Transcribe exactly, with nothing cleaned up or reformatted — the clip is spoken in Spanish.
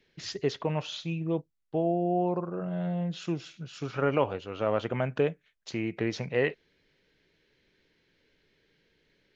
es, es conocido por eh, sus, sus relojes. O sea, básicamente, si te dicen, eh,